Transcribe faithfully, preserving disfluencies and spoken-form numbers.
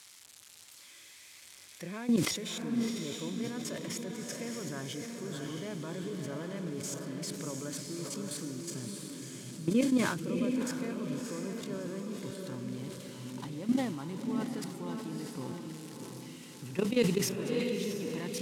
Trhání třešní je kombinace estetického zážitku z rudé barvy v zeleném listí s probleskujícím sluncem, mírně akrobatického výkonu při lezení po stromě a jemné manipulace s kulatými plody. V době, kdy jsme zatíženi prací